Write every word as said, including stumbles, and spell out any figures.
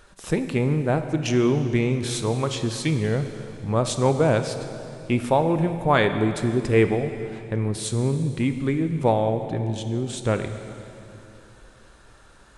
Thinking that the Jew, being so much his senior, must know best, he followed him quietly to the table, and was soon deeply involved in his new study.